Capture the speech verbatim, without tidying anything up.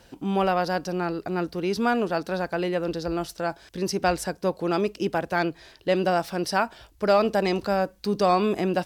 molt basats en el, en el turisme. Nosaltres a Calella doncs, és el nostre principal sector econòmic i, per tant, l'hem de defensar, però entenem que tothom hem de